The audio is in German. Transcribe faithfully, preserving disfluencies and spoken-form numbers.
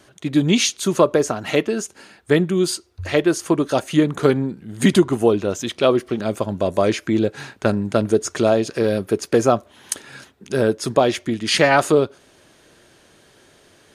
die du nicht zu verbessern hättest, wenn du es hättest fotografieren können, wie du gewollt hast. Ich glaube, ich bringe einfach ein paar Beispiele, dann, dann wird's gleich, äh, wird's besser. Äh, zum Beispiel die Schärfe.